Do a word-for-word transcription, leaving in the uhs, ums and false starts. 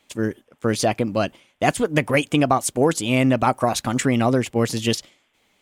for for a second, but that's what the great thing about sports and about cross country and other sports is just